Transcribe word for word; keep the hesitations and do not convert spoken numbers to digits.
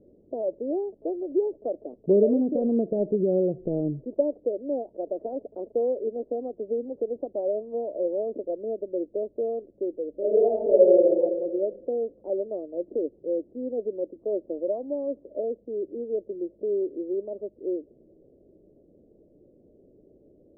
τα οποία κάνουν διάσπαρτα. Μπορούμε να κάνουμε κάτι για όλα αυτά? Κοιτάξτε, ναι, καταρχάς αυτό είναι θέμα του Δήμου και δεν θα παρέμβω εγώ σε καμία των περιπτώσεων και η περιφέρεια ε, αρμοδιότητες αλλωνών, έτσι. Εκεί είναι δημοτικός ο δρόμος, έχει ήδη επιληφθεί η δήμαρχος,